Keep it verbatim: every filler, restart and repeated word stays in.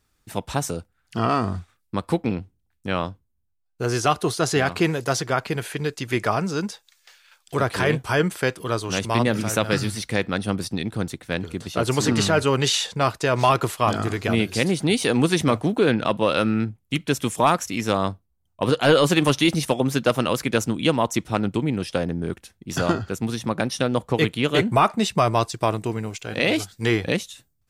verpasse. Ah. Mal gucken, ja. Ja, sie sagt doch, dass sie, ja. Ja keine, dass sie gar keine findet, die vegan sind. Oder okay. kein Palmfett oder so. Na, ich bin ja, wie gesagt, bei Süßigkeiten manchmal ein bisschen inkonsequent. Gebe ich also muss ich dich also nicht nach der Marke fragen, ja. die du gerne Nee, kenne ich nicht. Muss ich mal googeln. Aber ähm, lieb, dass du fragst, Isa. Aber also, außerdem verstehe ich nicht, warum sie davon ausgeht, dass nur ihr Marzipan und Dominosteine mögt, Isa. Das muss ich mal ganz schnell noch korrigieren. Ich, ich mag nicht mal Marzipan und Dominosteine. Echt? Also, nee. Echt?